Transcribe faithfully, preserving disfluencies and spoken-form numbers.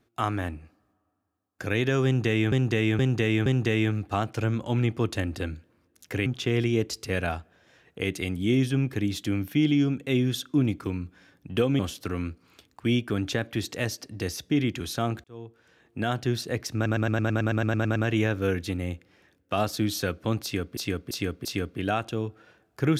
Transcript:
Amen. Credo in Deum, in Deum, in Deum, in Deum Patrem omnipotentem, crem celi et terra, et in Iesum Christum Filium eius unicum, Dominum nostrum, qui conceptus est de Spiritu Sancto, natus ex Maria Virgine, passus Pontio Pilato,